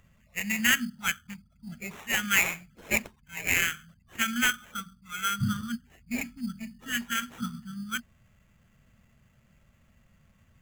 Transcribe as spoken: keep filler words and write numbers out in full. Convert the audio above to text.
แต่ในนั้นกว่าจะถูกเสื้อใหม่สิบอย่างสำหรับครอบครัวเราเขามีผู้ติดเชื้อสะสมทั้งหมด